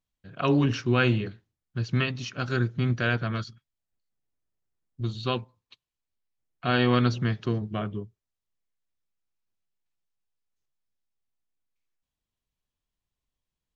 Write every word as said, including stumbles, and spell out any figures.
أول شوية، ما سمعتش آخر اتنين تلاتة مثلا. بالظبط. أيوة أنا سمعتهم بعده.